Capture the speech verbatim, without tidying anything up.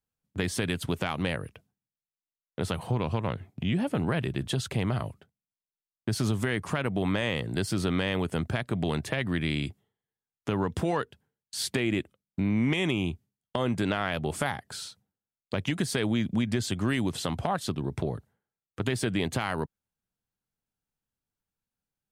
They said it's without merit. And it's like, hold on, hold on. You haven't read it. It just came out. This is a very credible man. This is a man with impeccable integrity. The report stated many undeniable facts. Like you could say we we disagree with some parts of the report, but they said the entire report.